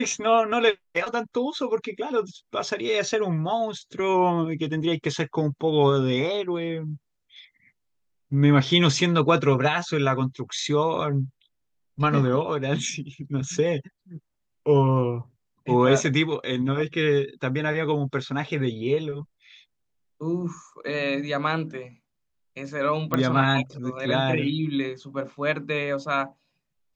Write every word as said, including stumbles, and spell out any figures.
no, no le he dado tanto uso porque, claro, pasaría a ser un monstruo y que tendría que ser como un poco de héroe. Me imagino siendo cuatro brazos en la construcción, mano de obra, sí, no sé. O, o Está, ese tipo, eh, ¿no es que también había como un personaje de hielo? uff, eh, Diamante. Ese era un personaje, Diamante, era claro. increíble, súper fuerte, o sea.